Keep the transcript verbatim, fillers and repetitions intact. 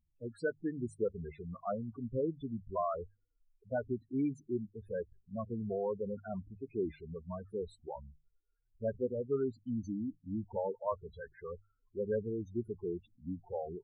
Accepting this definition, I am compelled to reply that it is, in effect, nothing more than an amplification of my first one, that whatever is easy you call architecture, whatever is difficult you call